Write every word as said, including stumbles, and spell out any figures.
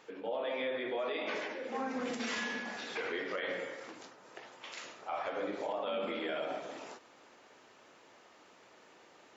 Good morning, everybody. Good morning. Shall we pray? Our Heavenly Father, we uh,